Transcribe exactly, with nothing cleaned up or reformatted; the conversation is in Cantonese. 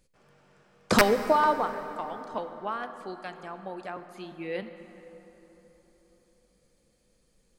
土瓜灣港銅灣附近有無幼稚園？